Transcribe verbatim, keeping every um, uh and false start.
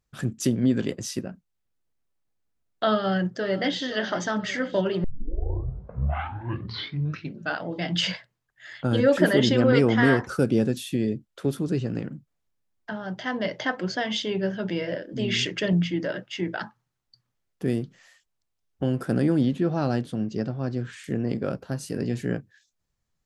很紧密的联系的。呃，对，但是好像知否里面很平吧，我感觉，呃，也有可能是因为它没有没有特别的去突出这些内容。呃，它没它不算是一个特别历史证据的剧吧？对，嗯，可能用一句话来总结的话，就是那个他写的就是，